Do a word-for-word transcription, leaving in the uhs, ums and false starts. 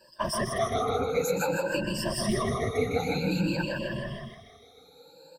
Aceptado es la optimización de tierra en línea.